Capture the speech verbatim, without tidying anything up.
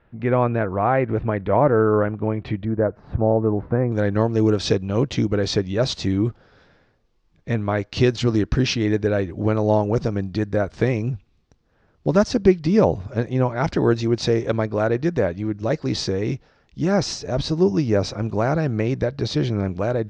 get on that ride with my daughter, or I'm going to do that small little thing that I normally would have said no to, but I said yes to. And my kids really appreciated that I went along with them and did that thing. Well, that's a big deal. And, you know, afterwards you would say, am I glad I did that? You would likely say, yes, absolutely yes. I'm glad I made that decision. I'm glad I